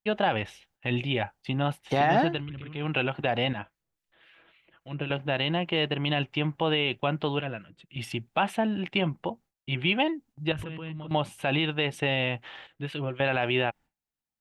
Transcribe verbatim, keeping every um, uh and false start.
y otra vez el día, si no, si no se ¿Ya? termina, porque hay un reloj de arena, un reloj de arena que determina el tiempo de cuánto dura la noche. Y si pasa el tiempo y viven, ya se pueden como salir de ese, de eso y volver a la vida.